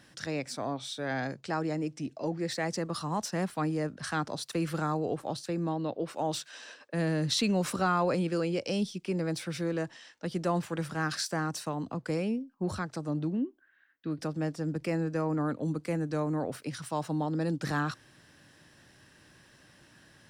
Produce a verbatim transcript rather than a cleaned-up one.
traject zoals uh, Claudia en ik die ook destijds hebben gehad. Hè, van je gaat als twee vrouwen of als twee mannen of als uh, single vrouw en je wil in je eentje je kinderwens vervullen. Dat je dan voor de vraag staat van oké, okay, hoe ga ik dat dan doen? Doe ik dat met een bekende donor, een onbekende donor of in geval van mannen met een draag?